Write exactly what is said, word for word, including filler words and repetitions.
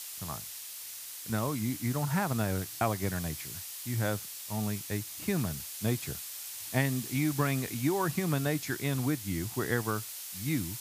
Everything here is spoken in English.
Come on. No, you, you don't have an alligator nature. You have only a human nature. And you bring your human nature in with you wherever you